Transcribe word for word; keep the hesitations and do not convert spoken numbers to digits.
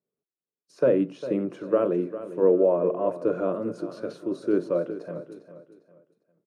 Sage seemed to rally for a while after her unsuccessful suicide attempt.